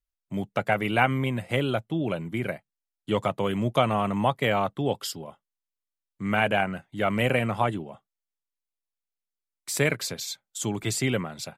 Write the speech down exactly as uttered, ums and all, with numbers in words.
mutta kävi lämmin hellä tuulen vire, joka toi mukanaan makeaa tuoksua, mädän ja meren hajua. Xerxes sulki silmänsä